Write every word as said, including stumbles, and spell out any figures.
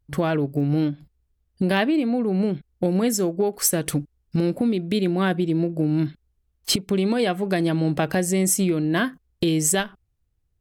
mutwalo gumu. Nga abiri mu lumu omwezi ogwokusatu mu nkumi bbiri mu abiri mu gumu, Kipulimo yavuganya mu mpaka z'ensi yonna eza